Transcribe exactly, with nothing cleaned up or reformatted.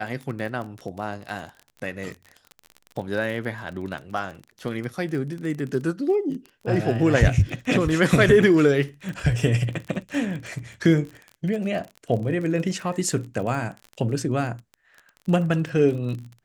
อยากให้คุณแนะนำผมบ้างอ่ะแต่ในผมจะได้ไปหาดูหนังบ้างช่วงนี้ไม่ค่อยดูเลยไอ้ผมพูดอะไรอ่ะช่วงนี้ไม่ค่อยได้ดูเลยโอเคคือเรื่องเนี้ยผมไม่ได้เป็นเรื่องที่ชอบที่สุดแต่ว่าผมรู้สึกว่ามันบันเทิง